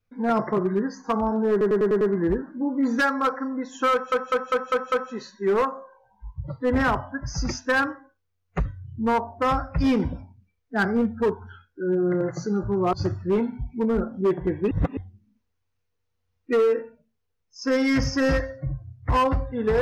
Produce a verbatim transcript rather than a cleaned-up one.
ne yapabiliriz? Tamamlayabiliriz. Bu bizden bakın bir search, search, search, search, search, search istiyor. Ve ne yaptık? Sistem nokta in, yani input e, sınıfı var, stream. Bunu getirdik. Ve S Y S out ile